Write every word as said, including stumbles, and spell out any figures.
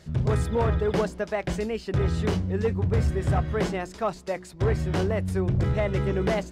What's more, there was the vaccination issue. Illegal business, our prison has cost expiration that led to the panic in the mass